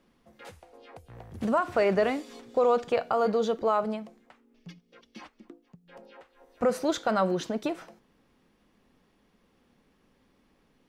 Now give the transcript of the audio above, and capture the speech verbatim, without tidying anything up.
Два фейдери, короткі, але дуже плавні. Прослушка навушників.